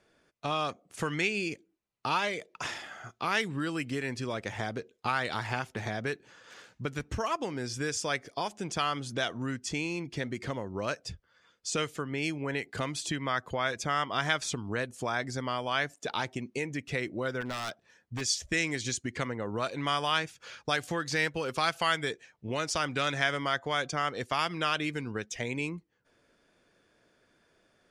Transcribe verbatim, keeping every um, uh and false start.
Uh, for me, I I really get into like a habit. I, I have to have it. But the problem is this, like oftentimes that routine can become a rut. So for me, when it comes to my quiet time, I have some red flags in my life that I can indicate whether or not this thing is just becoming a rut in my life. Like, for example, if I find that once I'm done having my quiet time, if I'm not even retaining